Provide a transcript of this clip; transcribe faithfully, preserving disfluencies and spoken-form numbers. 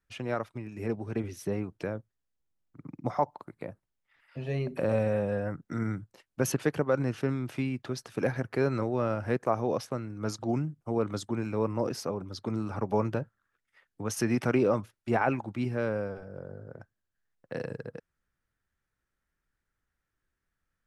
عشان يعرف مين اللي هرب وهرب ازاي وبتاع. محقق يعني. جيد. آه أمم. بس الفكرة بقى ان الفيلم فيه تويست في الاخر كده، ان هو هيطلع هو اصلا مسجون، هو المسجون اللي هو الناقص او المسجون الهربان ده. بس دي طريقة بيعالجوا بيها آه،